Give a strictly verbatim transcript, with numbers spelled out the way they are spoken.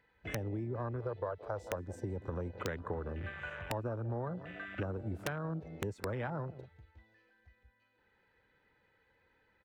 And we honor the broadcast legacy of the late Greg Gordon. All that and more, now that you found this way out.